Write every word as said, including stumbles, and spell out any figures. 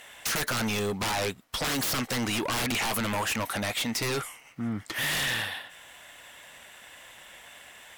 trick on you by playing something that you already have an emotional connection to. Mm.